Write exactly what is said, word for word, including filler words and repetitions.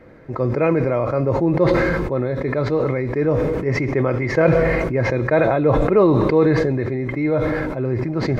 encontrarme trabajando juntos, bueno, en este caso, reitero, de sistematizar y acercar a los productores, en definitiva, a los distintos